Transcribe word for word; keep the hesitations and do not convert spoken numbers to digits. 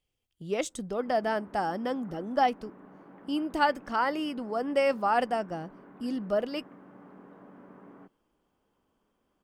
ಎಷ್ಟ್ ದೊಡ್ಡ್ ಅದ ಅಂತ ನಂಗ್ ದಂಗಾಯ್ತು. ಇಂಥಾದ್ ಖಾಲಿ ಇದ್ ಒಂದೇ ವಾರ್‌ದಾಗ ಇಲ್ಲ್ ಬರ್ಲಿಕ್